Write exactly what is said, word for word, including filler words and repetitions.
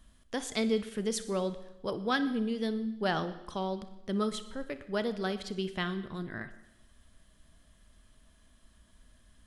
Thus ended for this world what one who knew them well called the most perfect wedded life to be found on earth.